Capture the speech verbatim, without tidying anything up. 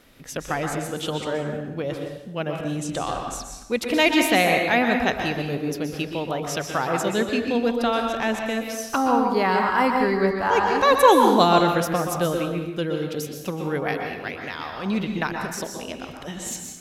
surprises the children with one of these dogs. Which, can I just say, I have a pet peeve in movies when people like surprise other people with dogs as gifts. Oh yeah, I agree with that. Like, that's a lot of responsibility you literally just threw at me right now, and you did not consult me about this.